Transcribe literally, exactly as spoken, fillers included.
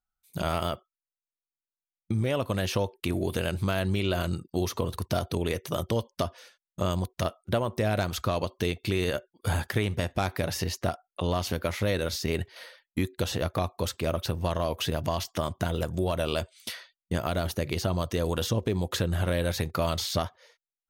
Ää, melkoinen shokkiuutinen. Mä en millään uskonut, kun tämä tuli, että tämä on totta, ää, mutta Davante Adams kaupattiin Green Bay Packersista Las Vegas Raidersiin ykkös- ja kakkoskierroksen varauksia vastaan tälle vuodelle. Ja Adams teki saman tien uuden sopimuksen Raidersin kanssa.